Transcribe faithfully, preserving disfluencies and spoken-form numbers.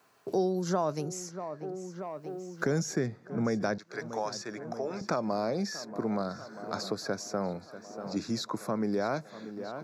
Ou jovens? Câncer, numa idade precoce, ele conta mais por uma associação de risco familiar